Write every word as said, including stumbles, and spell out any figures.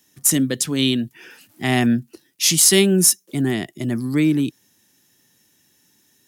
It's in between. Um, she sings in a in a really